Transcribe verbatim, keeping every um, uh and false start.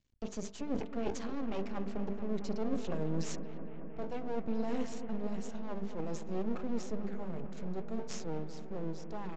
It is true that great harm may come from the polluted inflows, but they will be less and less harmful as the increasing current from the good source flows down.